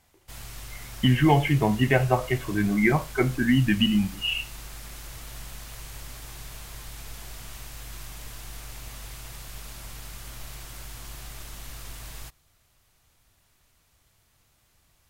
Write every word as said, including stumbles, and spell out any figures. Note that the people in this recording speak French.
Il joue ensuite dans divers orchestres de New York comme celui de Bill English.